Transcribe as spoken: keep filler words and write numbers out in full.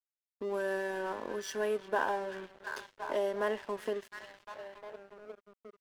و... وشوية بقى آه، ملح وفلفل